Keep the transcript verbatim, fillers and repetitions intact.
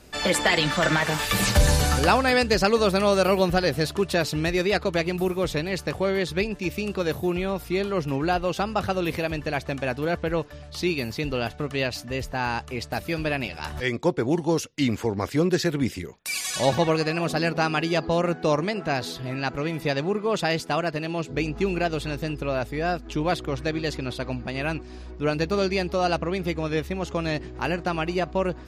Estar informado. La una y veinte, saludos de nuevo de Raúl González. Escuchas Mediodía Cope aquí en Burgos en este jueves veinticinco de junio. Cielos nublados, han bajado ligeramente las temperaturas, pero siguen siendo las propias de esta estación veraniega. En Cope Burgos, información de servicio. Ojo porque tenemos alerta amarilla por tormentas en la provincia de Burgos. A esta hora tenemos veintiún grados en el centro de la ciudad, chubascos débiles que nos acompañarán durante todo el día en toda la provincia y, como decimos, con eh, alerta amarilla por